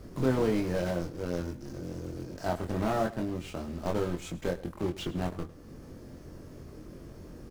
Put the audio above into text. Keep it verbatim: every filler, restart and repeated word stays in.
Clearly, uh, the uh, African Americans and other subjected groups have never